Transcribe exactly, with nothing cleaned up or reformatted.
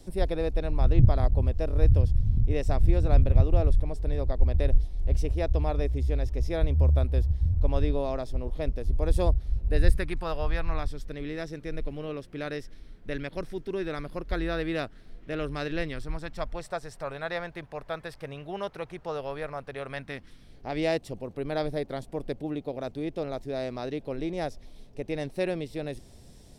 que debe tener Madrid para acometer retos y desafíos de la envergadura de los que hemos tenido que acometer exigía tomar decisiones que sí eran importantes, como digo, ahora son urgentes. Y por eso, desde este equipo de gobierno, la sostenibilidad se entiende como uno de los pilares del mejor futuro y de la mejor calidad de vida de los madrileños. Hemos hecho apuestas extraordinariamente importantes que ningún otro equipo de gobierno anteriormente había hecho. Por primera vez hay transporte público gratuito en la ciudad de Madrid con líneas que tienen cero emisiones.